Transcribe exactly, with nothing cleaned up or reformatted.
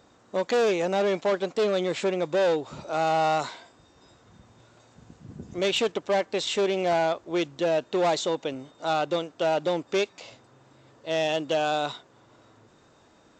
Okay, another important thing when you're shooting a bow, uh, make sure to practice shooting uh, with uh, two eyes open. Uh, don't uh, don't pick and uh,